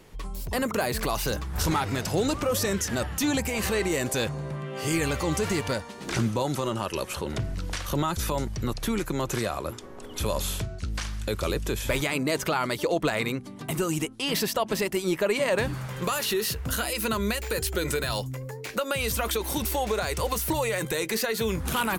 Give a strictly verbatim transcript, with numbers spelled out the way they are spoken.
En een prijsklasse. Gemaakt met honderd procent natuurlijke ingrediënten. Heerlijk om te dippen. Een boom van een hardloopschoen. Gemaakt van natuurlijke materialen. Zoals eucalyptus. Ben jij net klaar met je opleiding en wil je de eerste stappen zetten in je carrière? Baasjes, ga even naar medpets punt n l. Dan ben je straks ook goed voorbereid op het vlooien- en tekenseizoen. Ga naar